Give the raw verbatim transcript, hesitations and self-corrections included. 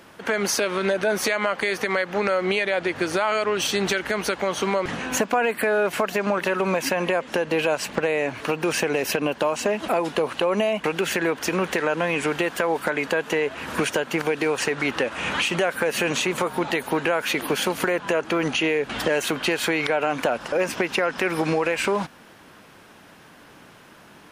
Începem să ne dăm seama că este mai bună mierea decât zahărul și încercăm să consumăm. Se pare că foarte multe lume se îndreaptă deja spre produsele sănătoase, autohtone. Produsele obținute la noi în județ au o calitate gustativă deosebită. Și dacă sunt și făcute cu drag și cu suflet, atunci succesul e garantat. În special Târgu Mureșu.